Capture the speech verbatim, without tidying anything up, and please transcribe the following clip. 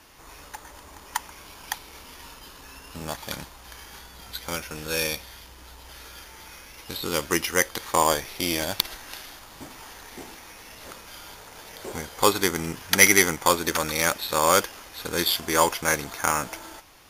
Nothing. It's coming from there. This is our bridge rectifier here. We have positive and negative and positive on the outside, so these should be alternating current.